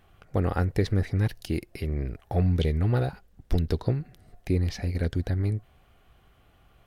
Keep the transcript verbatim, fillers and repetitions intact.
Bueno, antes mencionar que en hombre nómada punto com tienes ahí gratuitamente